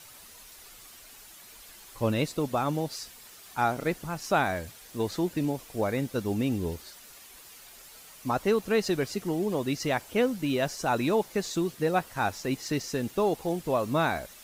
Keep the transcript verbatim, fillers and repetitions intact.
Con esto vamos a repasar los últimos cuarenta domingos. Mateo trece, versículo uno dice: Aquel día salió Jesús de la casa y se sentó junto al mar.